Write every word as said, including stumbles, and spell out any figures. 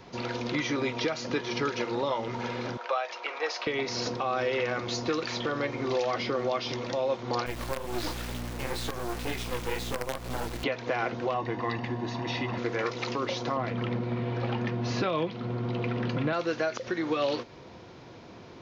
usually just the detergent alone, but in this case I am still experimenting with the washer and washing all of my clothes in a sort of rotational base, so I want them to get that while they're going through this machine for their first time. So now that that's pretty well